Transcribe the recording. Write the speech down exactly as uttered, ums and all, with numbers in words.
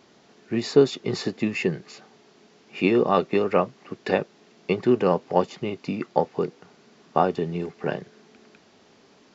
research institutions here are geared up to tap into the opportunity offered by the new plan